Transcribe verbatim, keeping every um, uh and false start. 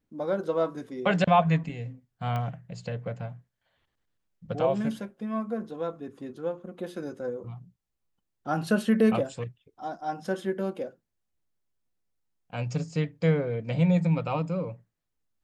मगर जवाब देती है। पर जवाब देती है। हाँ, इस टाइप का था। बताओ बोल नहीं फिर। सकती मगर जवाब देती है, जवाब फिर कैसे देता है वो? हाँ, आंसर शीट है आप क्या? सोचो। आ, आंसर शीट हो क्या? Answer sheet? नहीं नहीं, तुम बताओ तो।